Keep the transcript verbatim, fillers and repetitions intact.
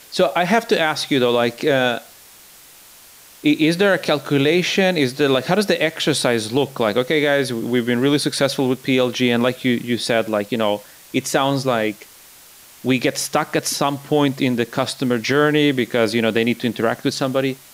So I have to ask you though, like, uh, is there a calculation? Is there like, how does the exercise look like? Okay, guys, we've been really successful with P L G, and like you, you said, like, you know, it sounds like we get stuck at some point in the customer journey because, you know, they need to interact with somebody.